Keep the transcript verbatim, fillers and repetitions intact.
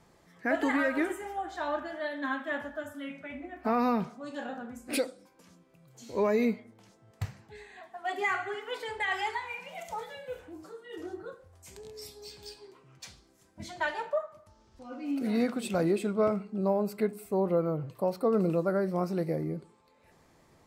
है तू भी है क्या? वो शावर कर नहा के आता था स्लेट पेंट में। हाँ हाँ वही कर रहा था अभी। ओ भाई बढ़िया, आपको भी पसंद आ गया ना? मैं भी पसंद आ गया आपको? और भी तो ये कुछ लाइए Shilpa, non skid floor runner, Costco में मिल रहा था गाइस, वहाँ से लेके आई है।